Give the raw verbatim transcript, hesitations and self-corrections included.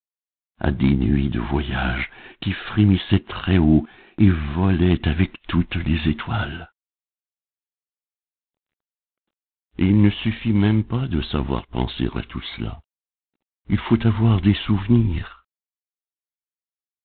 à des nuits de voyage qui frémissaient très haut et volaient avec toutes les étoiles. Et il ne suffit même pas de savoir penser à tout cela. Il faut avoir des souvenirs.